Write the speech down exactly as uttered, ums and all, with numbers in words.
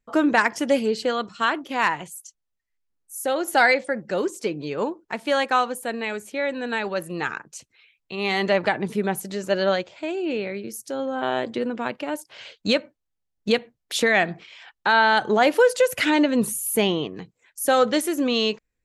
Welcome back to the Hey Shayla podcast. So sorry for ghosting you. I feel like all of a sudden I was here and then I was not. And I've gotten a few messages that are like, hey, are you still uh, doing the podcast? Yep. Yep. Sure am. Uh, life was just kind of insane. So this is me